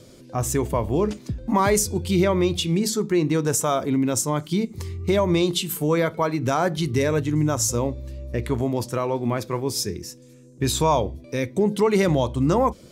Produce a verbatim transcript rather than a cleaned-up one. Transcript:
a seu favor, mas o que realmente me surpreendeu dessa iluminação aqui, realmente foi a qualidade dela de iluminação, é que eu vou mostrar logo mais para vocês. Pessoal, é, controle remoto, não